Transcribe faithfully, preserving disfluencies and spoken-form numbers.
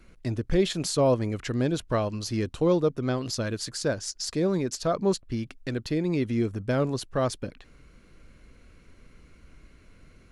In the patient solving of tremendous problems, he had toiled up the mountainside of success, scaling its topmost peak and obtaining a view of the boundless prospect.